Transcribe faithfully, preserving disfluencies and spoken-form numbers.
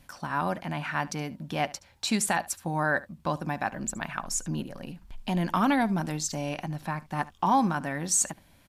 cloud, and I had to get two sets for both of my bedrooms in my house immediately. And in honor of Mother's Day and the fact that all mothers,